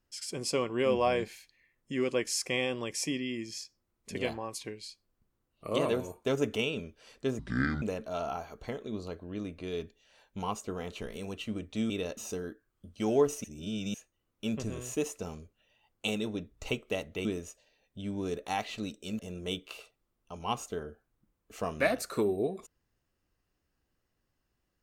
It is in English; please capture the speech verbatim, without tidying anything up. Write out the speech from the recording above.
And so in real mm-hmm. life, you would like scan like C Ds to yeah. get monsters. Oh. Yeah, there was, there was a game. There's a game that uh, apparently was like really good, Monster Rancher, in which you would do to insert your C Ds into mm-hmm. the system, and it would take that data as you would actually in and make a monster from That's that. cool.